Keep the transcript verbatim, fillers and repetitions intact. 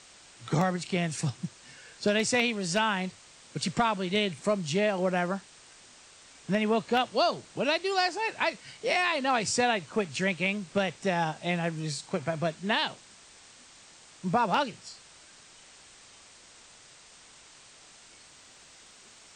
garbage cans full. So they say he resigned, which he probably did from jail or whatever. And then he woke up. Whoa, what did I do last night? I yeah, I know I said I'd quit drinking, but uh, and I just quit. But no, I'm Bob Huggins.